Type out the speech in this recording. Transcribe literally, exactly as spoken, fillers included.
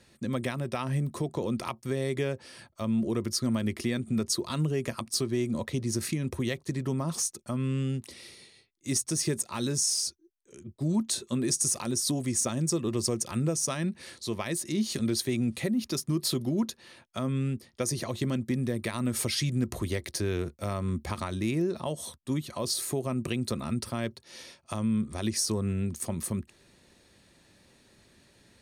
immer gerne dahin gucke und abwäge ähm, oder beziehungsweise meine Klienten dazu anrege, abzuwägen, okay, diese vielen Projekte, die du machst, ähm, ist das jetzt alles gut und ist das alles so, wie es sein soll oder soll es anders sein? So weiß ich und deswegen kenne ich das nur zu gut, ähm, dass ich auch jemand bin, der gerne verschiedene Projekte ähm, parallel auch durchaus voranbringt und antreibt, ähm, weil ich so ein vom, vom